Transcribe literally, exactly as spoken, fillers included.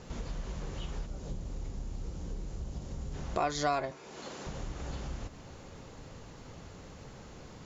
Пожары.